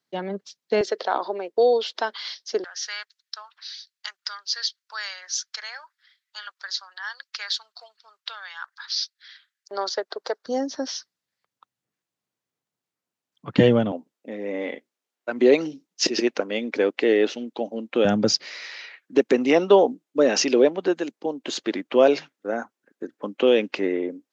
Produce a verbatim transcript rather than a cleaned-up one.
Obviamente ese trabajo me gusta, si lo acepto. Entonces, pues creo en lo personal que es un conjunto de ambas. No sé tú qué piensas. Ok, bueno, eh, también, sí, sí, también creo que es un conjunto de ambas. Dependiendo, bueno, si lo vemos desde el punto espiritual, ¿verdad? Desde el punto en que